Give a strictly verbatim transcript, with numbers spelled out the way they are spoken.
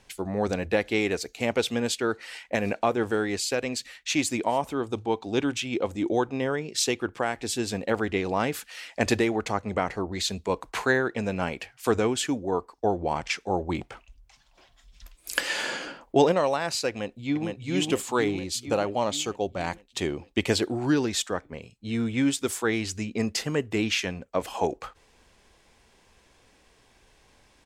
for more than a decade as a campus minister and in other various settings. She's the author of the book Liturgy of the Ordinary, Sacred Practices in Everyday Life. And today we're talking about her recent book, Prayer in the Night, for those who work or watch or weep. Well, in our last segment, you used a phrase that I want to circle back to because it really struck me. You used the phrase, the intimidation of hope.